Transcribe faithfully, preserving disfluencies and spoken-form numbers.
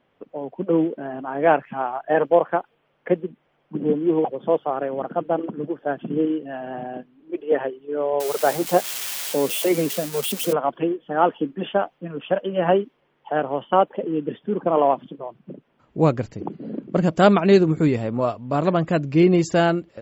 oo ku dhow agaarka airportka. Kadib gudoomiyuhu wuxuu soo saaray warqadan lagu faafiyey midiyaha iyo warbaahinta oo sheegaysa mooshinkii la qabtay sagaalkii bisha inuu sharci yahay, xeer hoosaadka iyo dastuurkana la waafaqi doono. Waa gartay. Marka taa macnaheedu muxuu yahay? Ma baarlamaankaad geynaysaan